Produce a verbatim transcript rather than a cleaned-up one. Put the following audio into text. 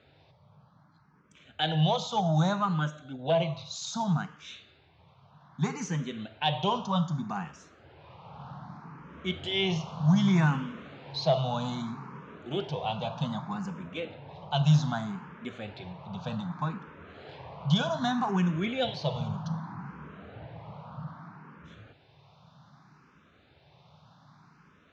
And more so, whoever must be worried so much. Ladies and gentlemen, I don't want to be biased. It is William Samoei Ruto and the Kenya Kwanza Brigade. And this is my defending, defending point. Do you remember when William Samoei Ruto